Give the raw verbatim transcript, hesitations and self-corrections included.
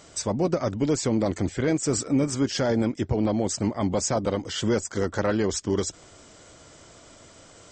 Свабода адбылася онлайн-канферэнцыя з надзвычайным і паўнамоцным амбасадарам шведскага каралеўства ў рэспубліцы